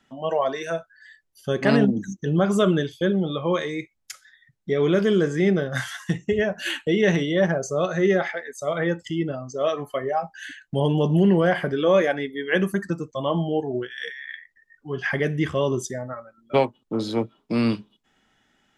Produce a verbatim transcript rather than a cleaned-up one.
مروا عليها. فكان الم- امم. المغزى من الفيلم اللي هو ايه، يا ولاد الذين هي هي هياها، سواء هي ح- سواء هي تخينه او سواء رفيعه، ما هو المضمون واحد، اللي هو يعني بيبعدوا فكره التنمر و... والحاجات دي خالص يعني عن ال... بالظبط بالظبط. امم.